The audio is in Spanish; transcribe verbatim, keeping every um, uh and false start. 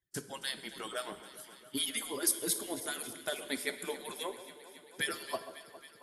se pone en mi programa. Y digo, es, es como tal, tal un ejemplo gordo, pero